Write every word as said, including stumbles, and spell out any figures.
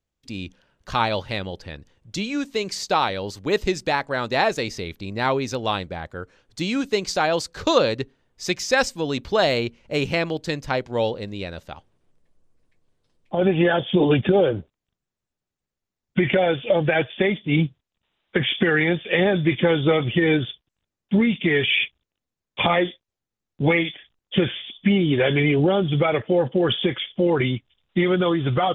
Kyle Hamilton. Do you think Styles, with his background as a safety, now he's a linebacker, do you think Styles could successfully play a Hamilton-type role in the N F L? I think he absolutely could, because of that safety experience and because of his freakish height, weight to speed. I mean, he runs about a four four, six forty, even though he's about